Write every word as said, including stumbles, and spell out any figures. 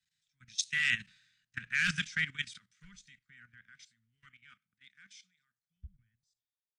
to understand that as the trade winds approach the equator, they're actually warming up. They actually are cold winds